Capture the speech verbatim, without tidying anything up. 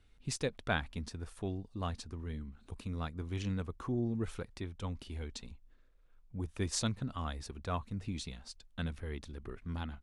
He stepped back into the full light of the room, looking like the vision of a cool, reflective Don Quixote, with the sunken eyes of a dark enthusiast and a very deliberate manner.